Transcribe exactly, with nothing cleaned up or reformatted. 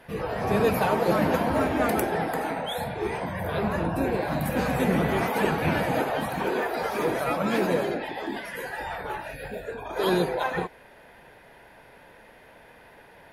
现在啥不管，反正对呀，呃。